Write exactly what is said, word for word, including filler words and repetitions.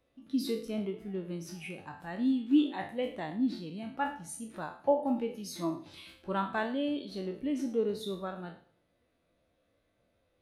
qui se tient depuis le vingt-six juillet à Paris. Huit athlètes nigériens participent aux compétitions. Pour en parler, j'ai le plaisir de recevoir Mme